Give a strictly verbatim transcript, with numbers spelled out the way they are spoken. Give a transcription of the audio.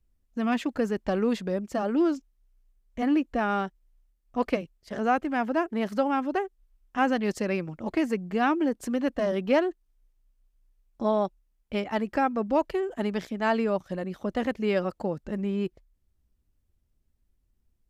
זה משהו כזה תלוש באמצע הלוז, אין לי את ה... אוקיי, שחזרתי מהעבודה, אני אחזור מהעבודה, אז אני יוצא לאימון. אוקיי, זה גם לצמיד את ההרגל, או אה, אני קם בבוקר, אני מכינה לי אוכל, אני חותכת לי ירקות, אני...